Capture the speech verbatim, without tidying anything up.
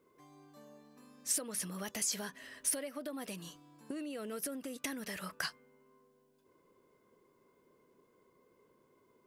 そもそも私はそれほどまでに海を望んでいたのだろうか。